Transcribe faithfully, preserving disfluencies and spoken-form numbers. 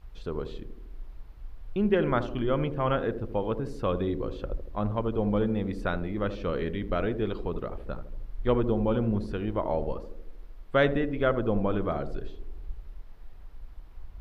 داشته باشید. این دل مشغولی‌ها می‌تواند اتفاقات ساده‌ای باشد. آنها به دنبال نویسندگی و شاعری برای دل خود رفتند، یا به دنبال موسیقی و آواز، و عده دیگر به دنبال ورزش.